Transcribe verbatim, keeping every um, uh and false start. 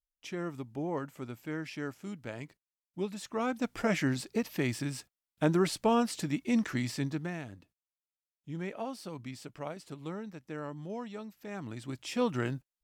chair of the board for the Fair Share Food Bank, will describe the pressures it faces and the response to the increase in demand. You may also be surprised to learn that there are more young families with children